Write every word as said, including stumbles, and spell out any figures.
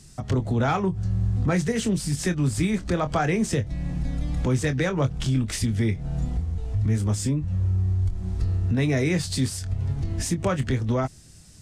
a procurá-lo, mas deixam-se seduzir pela aparência, pois é belo aquilo que se vê. Mesmo assim, nem a estes se pode perdoar.